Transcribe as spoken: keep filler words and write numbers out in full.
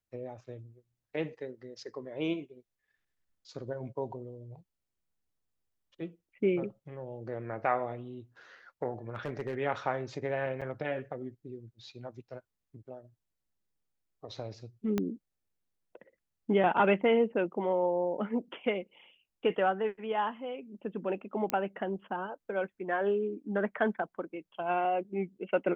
que hace gente que se come ahí, que absorbe un poco lo... Sí, Sí, claro, no quedan atados ahí, o como la gente que viaja y se queda en el hotel para vivir, si no has visto nada, en plan, cosas así. mm, ya, a veces eso, como que, que te vas de viaje, se supone que como para descansar, pero al final no descansas porque estás, o sea, te,